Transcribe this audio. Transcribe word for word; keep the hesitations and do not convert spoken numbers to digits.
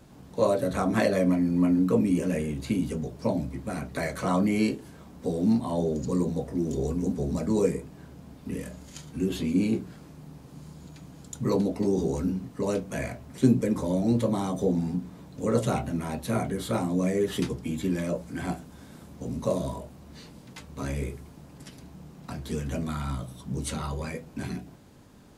ก็จะทำให้อะไรมันมันก็มีอะไรที่จะบกพร่องผิดพลาดแต่คราวนี้ผมเอาบรมครูโหรของผมมาด้วยเนี่ยฤาษีบรมครูโหรร้อยแปดซึ่งเป็นของสมาคมโหราศาสตร์นานาชาติได้สร้างไว้สิบกว่าปีที่แล้วนะฮะผมก็ไปอัญเชิญท่านมาบูชาไว้นะฮะ